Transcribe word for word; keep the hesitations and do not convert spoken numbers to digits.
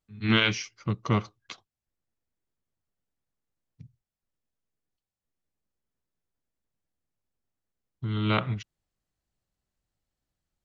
ماشي فكرت. لا مش.